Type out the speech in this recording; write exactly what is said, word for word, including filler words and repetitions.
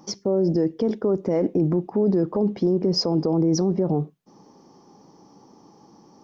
dispose de quelques hôtels et beaucoup de campings sont dans les environs.